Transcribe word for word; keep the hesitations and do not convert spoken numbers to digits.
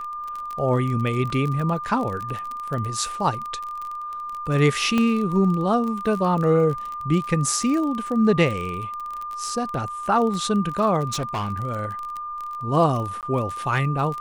or you may deem him a coward from his flight. But if she whom love doth honour be concealed from the day, set a thousand guards upon her, love will find out